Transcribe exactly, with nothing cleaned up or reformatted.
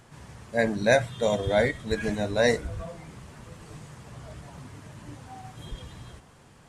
And left or right within a line.